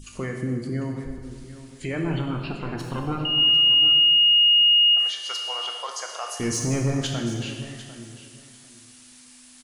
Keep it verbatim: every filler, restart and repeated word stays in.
Pojemnikiem wiemy, że na przykład jest problem. Myślę w zespole, że porcja pracy jest nie większa niż